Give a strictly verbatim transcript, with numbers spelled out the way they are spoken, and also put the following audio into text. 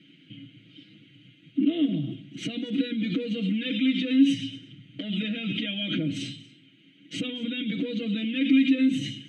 No, some of them because of negligence of the healthcare workers. Some of them because of the negligence